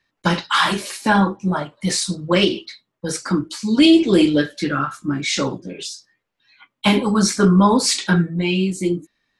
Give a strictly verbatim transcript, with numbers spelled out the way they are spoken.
but I felt like this weight was completely lifted off my shoulders. And it was the most amazing.